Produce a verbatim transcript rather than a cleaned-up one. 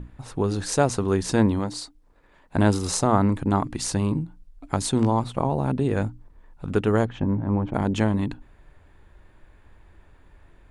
was excessively sinuous, and as the sun could not be seen, I soon lost all idea of the direction in which I journeyed.